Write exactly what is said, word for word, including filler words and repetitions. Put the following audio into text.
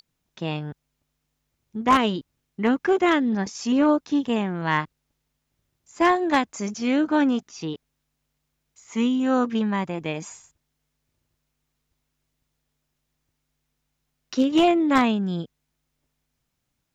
券。だいろくだんの使用期限はさんがつじゅうごにち水曜日までです。期限内に